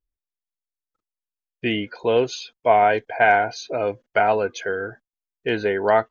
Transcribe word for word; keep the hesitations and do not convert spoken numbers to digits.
The close by pass of Ballater is a rock